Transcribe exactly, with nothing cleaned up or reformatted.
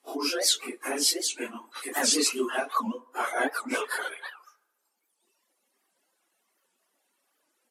Posats que t'hagis venut, que t'hagis lliurat com un parrac del carrer.